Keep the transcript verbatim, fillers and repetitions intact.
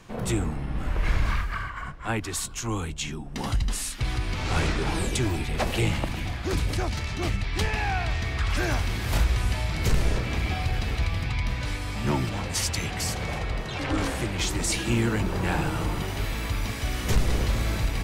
Doom. I destroyed you once. I will do it again. No more mistakes. We'll finish this here and now.